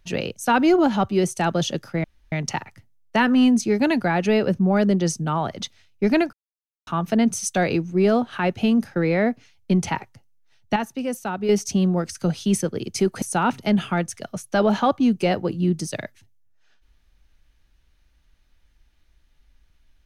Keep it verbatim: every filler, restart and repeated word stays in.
graduate, Sabio will help you establish a career in tech. That means you're going to graduate with more than just knowledge. You're going to confident to start a real high-paying career in tech. That's because Sabio's team works cohesively to equip soft and hard skills that will help you get what you deserve.